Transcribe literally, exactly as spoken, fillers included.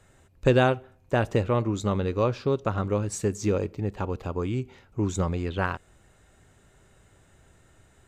پدر در تهران روزنامه‌نگار شد و همراه سید ضیاءالدین طباطبایی روزنامه رعد